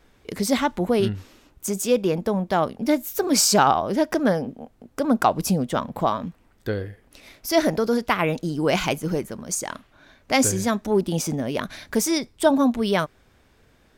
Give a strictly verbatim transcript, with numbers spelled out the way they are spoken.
可是他不会直接联动到，他这么小，他根本根本搞不清楚状况。对，所以很多都是大人以为孩子会怎么想，但实际上不一定是那样。可是状况不一样，